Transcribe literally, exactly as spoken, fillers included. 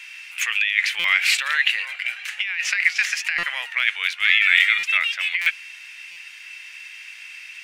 from the ex-wife. Starter kit. Oh, okay. Yeah, it's like it's just a stack of old Playboys, but you know, you got to start somewhere.